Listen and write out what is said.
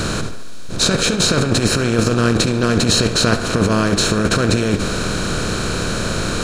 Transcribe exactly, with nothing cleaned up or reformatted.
Section seventy-three of the nineteen ninety-six Act provides for a twenty-eight